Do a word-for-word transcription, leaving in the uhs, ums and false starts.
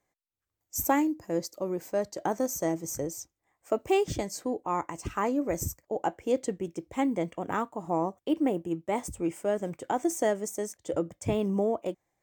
Signpost or refer to other services. For patients who are at higher risk or appear to be dependent on alcohol, it may be best to refer them to other services to obtain more